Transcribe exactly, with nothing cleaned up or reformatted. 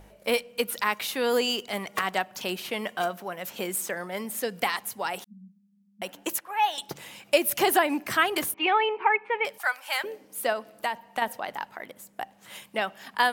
It, it's actually an adaptation of one of his sermons, so that's why he, like, it's great. It's because I'm kind of stealing parts of it from him, so that that's why that part is. But no. Um,